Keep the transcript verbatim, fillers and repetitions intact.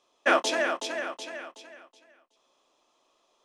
Chill, chill, chill, chill, chill.